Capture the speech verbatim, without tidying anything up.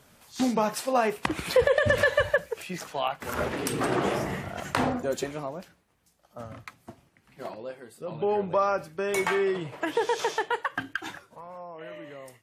Boombox for life. She's clocked. Uh, yo, change the hallway. Uh, Here, I'll let her. The boombox, baby. Oh, here we go.